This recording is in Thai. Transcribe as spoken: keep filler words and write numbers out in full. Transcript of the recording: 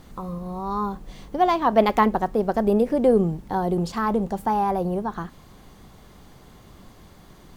อ๋อไม่เป็นไรค่ะเป็นอาการปกติปกตินี่คือดื่มเอ่อดื่มชาดื่มกาแฟอะไรอย่างงี้หรือเปล่าคะ